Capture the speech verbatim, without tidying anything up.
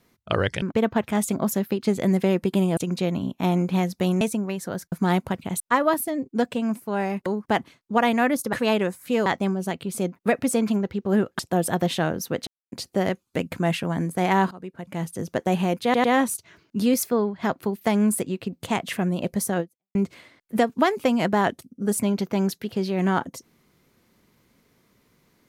I reckon. Better Podcasting also features in the very beginning of the journey and has been an amazing resource of my podcast. I wasn't looking for, but what I noticed about Creative Fuel about them was, like you said, representing the people who watch those other shows, which aren't the big commercial ones. They are hobby podcasters, but they had just useful, helpful things that you could catch from the episodes. And the one thing about listening to things because you're not